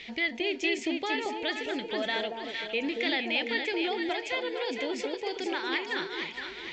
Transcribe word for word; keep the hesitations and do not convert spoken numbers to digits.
అభ్యర్థి జి సుబ్బారావు ప్రజలను కోరారు. ఎన్నికల నేపథ్యంలో ప్రచారంలో దూసుకుపోతున్న ఆయన